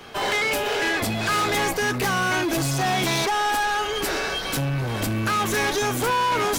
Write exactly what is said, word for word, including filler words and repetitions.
I miss the conversation. I'll search you for a